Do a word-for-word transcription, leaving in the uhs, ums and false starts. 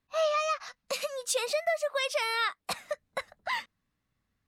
哎呀呀，你全身都是灰尘啊！